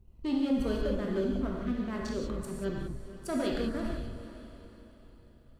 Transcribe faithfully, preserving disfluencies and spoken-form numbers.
Tuy nhiên với tổng đàn lớn khoảng hai mươi ba triệu con gia cầm, do vậy công tác